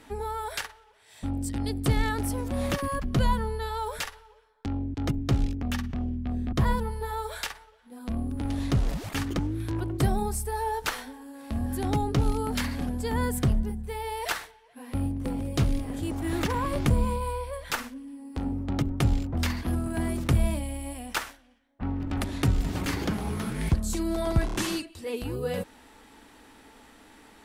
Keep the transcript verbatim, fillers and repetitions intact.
more. Turn it down, turn it up, I don't know. I don't know, no. But don't stop, don't move, just keep it there, right there. Keep it right there, right there. What you want, repeat, play you with.